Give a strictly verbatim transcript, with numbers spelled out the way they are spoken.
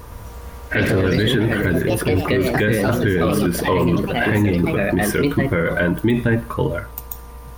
A television credits include guest appearances on "Hanging with Mister Cooper" and "Midnight Caller".